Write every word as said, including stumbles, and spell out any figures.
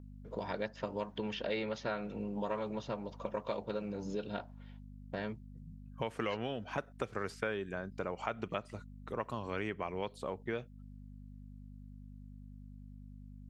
وحاجات، فبرضه مش اي مثلا برامج مثلا متكركه او كده ننزلها، فاهم؟ هو في العموم حتى في الرسائل، يعني انت لو حد بعت لك رقم غريب على الواتس او كده،